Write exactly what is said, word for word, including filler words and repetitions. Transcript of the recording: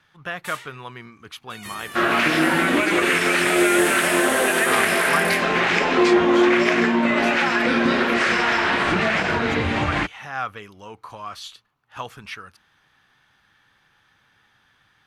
Back up and let me explain my I have a low-cost health insurance.